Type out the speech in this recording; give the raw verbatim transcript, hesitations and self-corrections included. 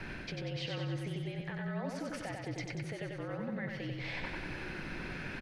later on this evening, and we're also expected to consider Verona Murphy